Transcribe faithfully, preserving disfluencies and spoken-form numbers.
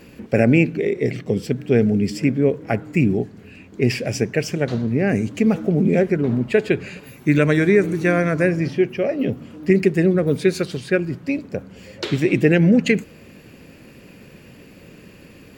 Para mí el concepto de municipio activo es acercarse a la comunidad. ¿Y qué más comunidad que los muchachos? Y la mayoría ya van a tener dieciocho años. Tienen que tener una conciencia social distinta y, y tener mucha